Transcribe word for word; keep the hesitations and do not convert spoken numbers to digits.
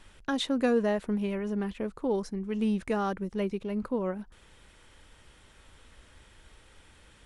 I shall go there from here as a matter of course, and relieve guard with Lady Glencora."